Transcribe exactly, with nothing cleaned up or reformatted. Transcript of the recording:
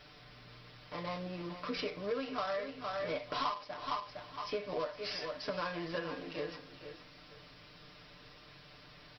and then you push it really hard, really hard and it pops out. Pops out. See if it works. See if it works. Sometimes it doesn't because